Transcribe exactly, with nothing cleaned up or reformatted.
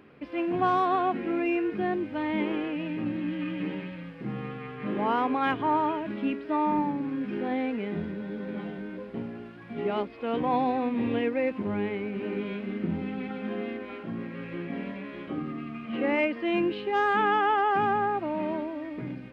Chasing love dreams in vain, while my heart keeps on singing just a lonely refrain. Chasing shadows